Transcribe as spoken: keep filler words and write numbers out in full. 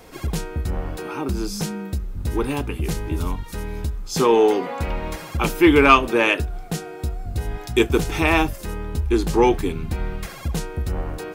how does this, what happened here, you know? So I figured out that if the path is broken,